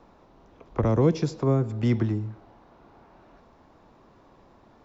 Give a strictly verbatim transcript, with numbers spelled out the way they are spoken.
пророчества в библии